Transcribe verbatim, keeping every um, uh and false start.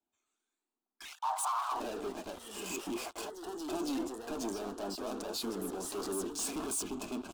家事全般と新しいに没頭するセールスみたいな。